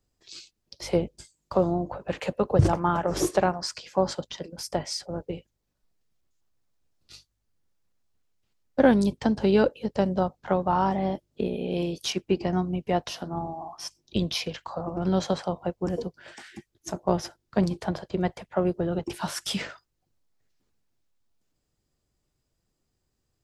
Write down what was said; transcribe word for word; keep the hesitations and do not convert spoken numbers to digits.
Sì, comunque, perché poi quell'amaro strano schifoso c'è lo stesso, capito? Però ogni tanto io, io tendo a provare i cibi che non mi piacciono s- in circolo. Non lo so se lo fai pure tu, questa cosa. Che ogni tanto ti metti a provi quello che ti fa schifo.